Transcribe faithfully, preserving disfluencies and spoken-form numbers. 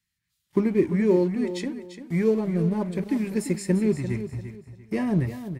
kulübe üye olduğu için üye olanlar ne yapacaktı? yüzde seksenini ödeyecekti. Yani